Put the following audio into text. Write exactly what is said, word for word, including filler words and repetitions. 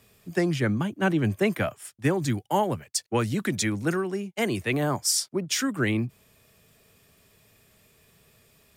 Things you might not even think of. They'll do all of it, while you can do literally anything else. With TruGreen,